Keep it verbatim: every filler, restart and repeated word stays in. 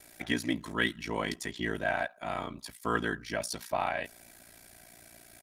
It gives me great joy to hear that, um, to further justify